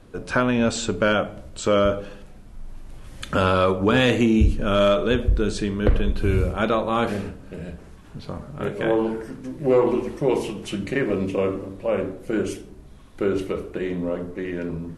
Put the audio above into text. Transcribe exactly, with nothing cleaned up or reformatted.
Telling us about uh, uh, where he uh, lived as he moved into adult life. Yeah, yeah. So, okay. Well, well, of course, at St Kevin's I played first first fifteen rugby and